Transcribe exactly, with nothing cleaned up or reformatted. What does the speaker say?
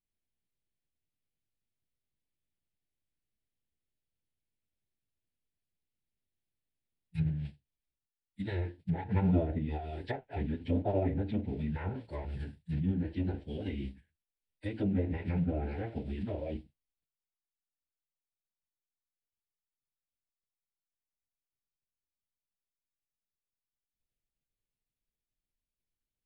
Ừm, ý là một năm rồi thì ờ, chắc thì bên chỗ tôi nó chưa phổ biến lắm, còn hình như là trên thành phố thì cái công nghệ này năm rồi là rất phổ biến rồi.